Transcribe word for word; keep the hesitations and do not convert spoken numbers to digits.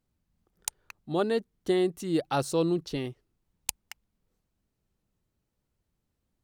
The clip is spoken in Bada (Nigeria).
Mɔ́ná é tiɛ ti asɔ́ nú tiɛ.